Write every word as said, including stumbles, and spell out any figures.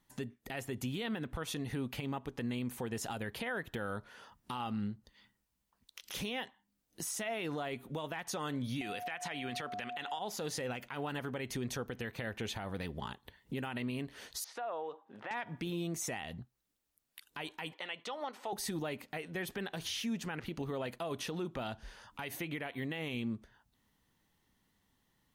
the as the D M and the person who came up with the name for this other character, um, can't say like, well, that's on you if that's how you interpret them, and also say like, I want everybody to interpret their characters however they want. You know what I mean? So that being said, I, I and I don't want folks who like, I, there's been a huge amount of people who are like, oh, Chalupa, I figured out your name.